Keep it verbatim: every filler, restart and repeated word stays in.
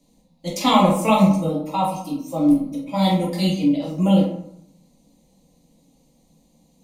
The town of Floresville profited from the prime location of military